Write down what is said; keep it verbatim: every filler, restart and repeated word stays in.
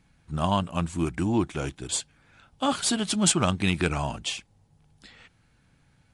Na 'n antwoord doodluiters. Ag, sit dit sommer so lank in die garage.